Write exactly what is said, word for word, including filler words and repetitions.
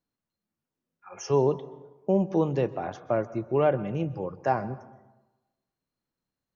Al sud, un punt de pas particularment important